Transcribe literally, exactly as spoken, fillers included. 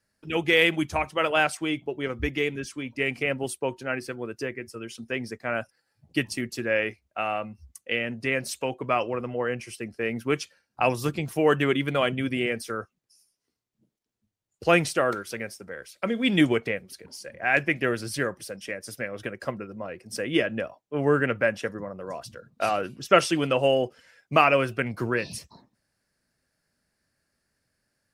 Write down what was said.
no game. We talked about it last week, but we have a big game this week. Dan Campbell spoke to ninety-seven with a ticket, so there's some things to kind of get to today. Um, and Dan spoke about one of the more interesting things, which I was looking forward to it, even though I knew the answer. Playing starters against the Bears. I mean, we knew what Dan was going to say. I think there was a zero percent chance this man was going to come to the mic and say, yeah, no, we're going to bench everyone on the roster, uh, especially when the whole motto has been grit.